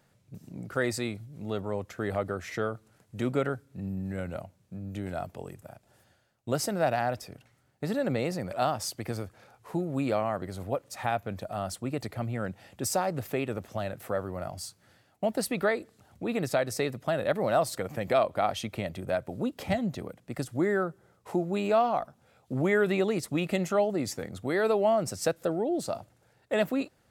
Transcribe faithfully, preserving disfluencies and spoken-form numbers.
Crazy, liberal, tree hugger, sure. Do-gooder? No, no. Do not believe that. Listen to that attitude. Isn't it amazing that us, because of who we are, because of what's happened to us, we get to come here and decide the fate of the planet for everyone else? Won't this be great? We can decide to save the planet. Everyone else is going to think, oh, gosh, you can't do that. But we can do it because we're who we are. We're the elites. We control these things. We're the ones that set the rules up. And if we